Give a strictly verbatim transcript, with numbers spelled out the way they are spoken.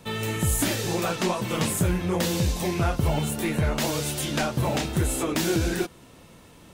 C'est pour la gloire d'un seul nom qu'on avance, terrain hostile avant que sonne le